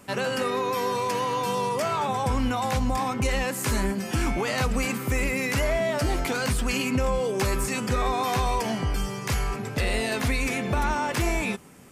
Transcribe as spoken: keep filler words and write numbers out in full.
Alone, no more guessing where we fit in, 'cause we know where to go.